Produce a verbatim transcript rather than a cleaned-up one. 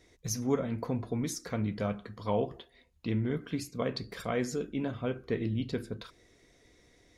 Es wurde ein Kompromisskandidat gebraucht, der möglichst weite Kreise innerhalb der Elite vertrat.